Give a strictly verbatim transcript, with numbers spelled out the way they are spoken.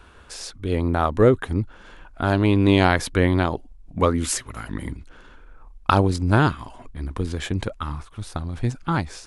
being now broken, I mean the ice being now, well, you see what I mean. I was now in a position to ask for some of his ice.